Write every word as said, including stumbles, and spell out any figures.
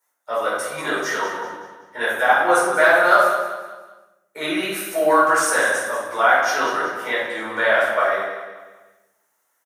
of Latino children. And if that wasn't bad enough, eighty-four percent of black children can't do math by